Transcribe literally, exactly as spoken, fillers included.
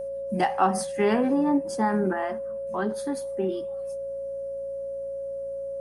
The Australian Chamber also speaks.